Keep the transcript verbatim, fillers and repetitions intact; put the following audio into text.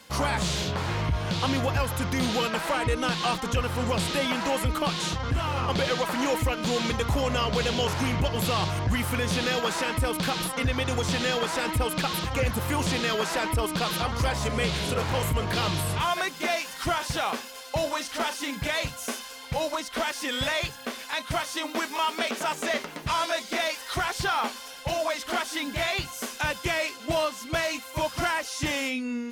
Crash. I mean, what else to do on a Friday night after Jonathan Ross? Stay indoors and catch. I'm better off in your front room, in the corner where the most green bottles are. Refilling Chanel and Chantel's cups. In the middle with Chanel and Chantel's cups. Getting to feel Chanel and Chantel's cups. I'm crashing, mate, so the postman comes. I'm a gate crasher, always crashing gates, always crashing late, and crashing with my mates. I said, I'm a gate crasher, always crashing gates. A gate was made for crashing.